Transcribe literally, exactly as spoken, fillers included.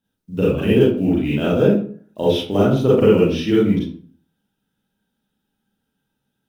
de manera coordinada els plans de prevenció d'incendis.